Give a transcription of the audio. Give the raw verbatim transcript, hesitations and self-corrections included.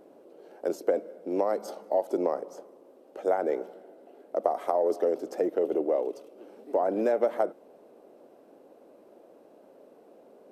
and spent night after night planning about how I was going to take over the world. But I never had